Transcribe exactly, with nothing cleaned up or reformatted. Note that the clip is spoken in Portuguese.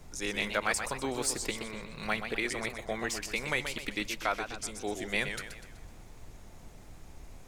Ainda mais quando você tem uma empresa, um e-commerce que tem uma equipe dedicada de desenvolvimento,